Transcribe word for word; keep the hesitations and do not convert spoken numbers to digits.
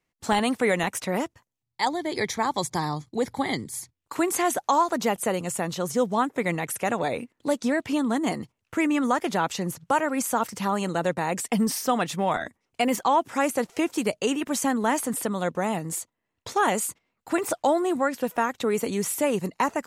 Planning for your next trip? Elevate your travel style with Quince. Quince has all the jet-setting essentials you'll want for your next getaway, like European linen, premium luggage options, buttery soft Italian leather bags, and so much more. And is all priced at fifty to eighty percent less than similar brands. Plus, Quince only works with factories that use safe and ethical